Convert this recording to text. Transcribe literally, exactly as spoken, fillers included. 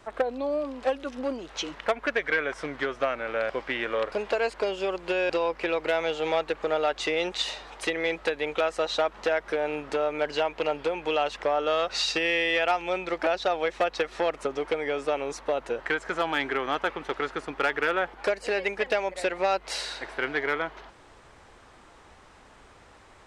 Dacă nu, îl duc bunicii. Cam cât de grele sunt ghiozdanele copiilor? Cântăresc în jur de două kilograme jumate până la cinci. Țin minte din clasa a șaptea când mergeam până în Dâmbu la școală și eram mândru că așa voi face forță ducând ghiozdanul în spate. Crezi că s-au mai îngreunat acum sau crezi că sunt prea grele? Cărțile, din câte am observat, extrem de grele?